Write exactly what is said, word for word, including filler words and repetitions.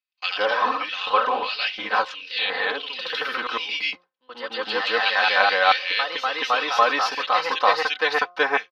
اگر ہم ملاوٹوں والا ہیرا سنتے ہیں تو مجھے فکر ہوگی، مجھے کیا گیا ہے ہماری ہماری ہماری سے متاثر کر سکتے ہیں